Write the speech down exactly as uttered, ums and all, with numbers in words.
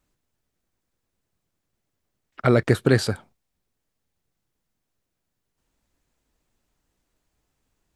A la que expresa.